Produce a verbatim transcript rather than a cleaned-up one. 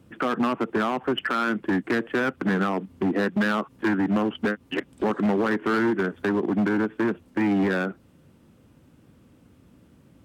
starting off at the office trying to catch up, and then I'll be heading out to the most damage, working my way through to see what we can do to assist the uh,